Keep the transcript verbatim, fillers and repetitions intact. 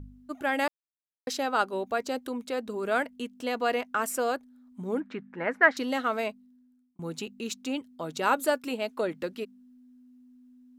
पाळीव प्राण्याक कशें वागोवपाचें तुमचें धोरण इतलें बरें आसत म्हूण चिंतलेंच नाशिल्लें हावें. म्हजी इश्टीण अजाप जातली हें कळटकीर.